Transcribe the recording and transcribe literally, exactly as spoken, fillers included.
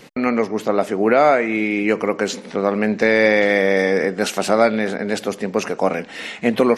No nos gusta la figura y yo creo que es totalmente desfasada en estos tiempos que corren. En todos los